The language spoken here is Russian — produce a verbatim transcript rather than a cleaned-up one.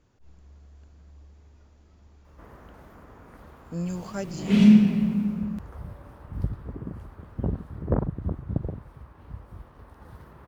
не уходи